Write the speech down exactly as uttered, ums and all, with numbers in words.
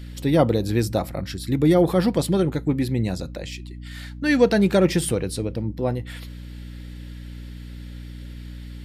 Что я, блядь, звезда франшиз. Либо я ухожу, посмотрим, как вы без меня затащите. Ну и вот они, короче, ссорятся в этом плане.